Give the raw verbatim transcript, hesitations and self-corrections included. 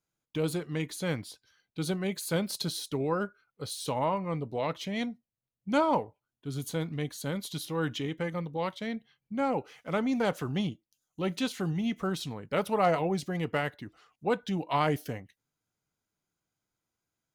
Does it make sense? Does it make sense to store a song on the blockchain? No. Does it sen- make sense to store a JPEG on the blockchain? No. And I mean that for me. Like, just for me personally. That's what I always bring it back to. What do I think?